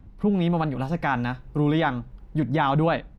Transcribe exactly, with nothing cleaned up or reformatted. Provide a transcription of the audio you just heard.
พรุ่งนี้มาวันหยุดราชการนะรู้หรือยังหยุดยาวด้วย